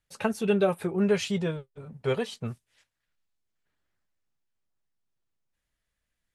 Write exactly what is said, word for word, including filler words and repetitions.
Was kannst du denn da für Unterschiede berichten?